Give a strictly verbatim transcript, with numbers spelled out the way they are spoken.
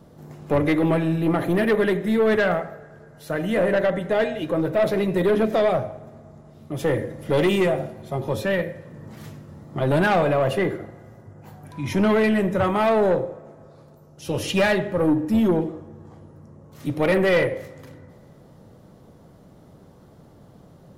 Porque como el imaginario colectivo era, salías de la capital y cuando estabas en el interior ya estabas, no sé, Florida, San José, Maldonado, La Valleja. Y yo no veo el entramado social, productivo, y por ende